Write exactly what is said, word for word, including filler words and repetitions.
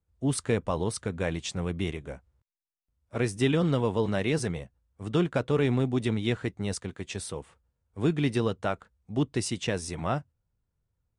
узкая полоска галечного берега, разделенного волнорезами, вдоль которой мы будем ехать несколько часов, выглядела так, будто сейчас зима,